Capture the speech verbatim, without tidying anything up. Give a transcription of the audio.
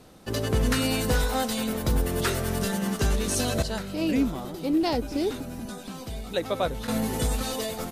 என்னாச்சு? இல்ல இப்ப பாரு.